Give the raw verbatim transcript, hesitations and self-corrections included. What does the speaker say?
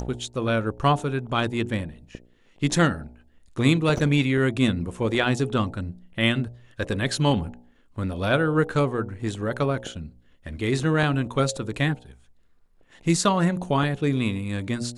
which the latter profited by the advantage. He turned, gleamed like a meteor again before the eyes of Duncan, and, at the next moment, when the latter recovered his recollection and gazed around in quest of the captive, he saw him quietly leaning against